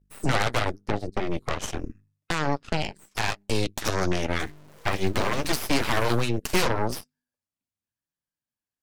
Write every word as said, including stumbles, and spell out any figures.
No, I got, there's a tiny question. Oh, please. At a Terminator, are you going to see Halloween Kills